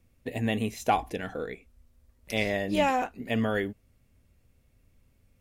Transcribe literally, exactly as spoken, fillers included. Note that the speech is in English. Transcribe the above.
and then he stopped in a hurry. And, yeah. and Murray